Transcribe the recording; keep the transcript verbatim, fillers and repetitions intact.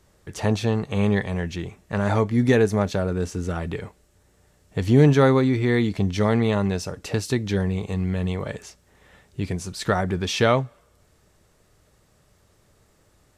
attention, and your energy. And I hope you get as much out of this as I do. If you enjoy what you hear, you can join me on this artistic journey in many ways. You can subscribe to the show.